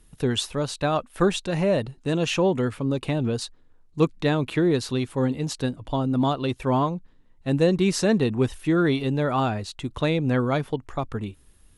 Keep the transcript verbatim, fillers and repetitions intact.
Authors thrust out first a head, then a shoulder from the canvas, looked down curiously for an instant upon the motley throng, and then descended with fury in their eyes to claim their rifled property.